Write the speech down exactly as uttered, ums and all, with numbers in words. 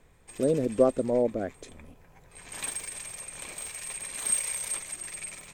Lena had brought them all back to me.